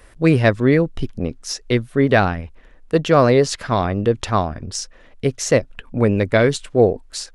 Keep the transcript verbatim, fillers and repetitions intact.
We have real picnics every day, the jolliest kind of times, except when the ghost walks.